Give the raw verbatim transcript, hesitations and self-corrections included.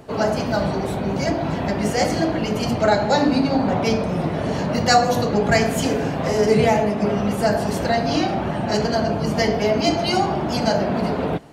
Платить нам за услуги, обязательно прилететь в Парагвай минимум на пять дней. Для того, чтобы пройти реальную визуализацию в стране, это надо будет сдать биометрию и надо будет